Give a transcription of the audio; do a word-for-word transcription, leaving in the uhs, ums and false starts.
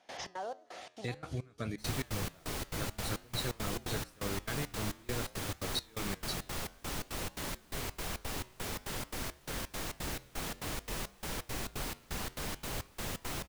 senador. Era una apendicitis mortal. La conseqüència d'un abús extraordinari conduïa a l'estupefacció del metge.